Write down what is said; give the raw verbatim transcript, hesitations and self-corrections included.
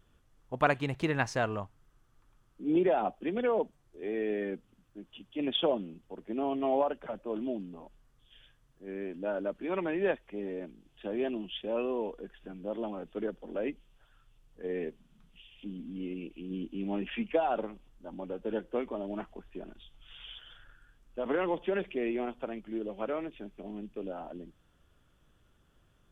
o para quienes quieren hacerlo? Mira, primero, eh, ¿quiénes son? Porque no, no abarca a todo el mundo. Eh, la, la primera medida es que se había anunciado extender la moratoria por ley eh, y, y, y modificar la moratoria actual con algunas cuestiones. La primera cuestión es que iban a estar incluidos los varones. En este momento la, la